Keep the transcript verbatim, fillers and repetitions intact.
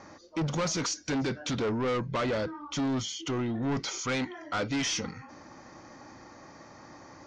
It was extended to the rear by a two-story wood frame addition.